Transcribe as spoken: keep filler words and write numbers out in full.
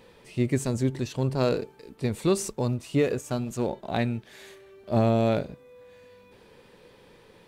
Hier geht es dann südlich runter den Fluss und hier ist dann so ein, äh,